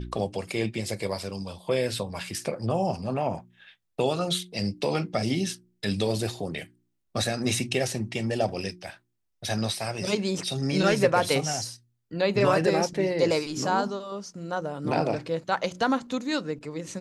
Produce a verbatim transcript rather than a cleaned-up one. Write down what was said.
como porque él piensa que va a ser un buen juez o magistrado. No, no, no. Todos en todo el país el dos de junio. O sea, ni siquiera se entiende la boleta. O sea, no sabes. No hay, dis- Son miles no hay de debates. Personas. No hay debates, no hay debates televisados, no, nada. No, nada. Porque está, está más turbio de que hubiesen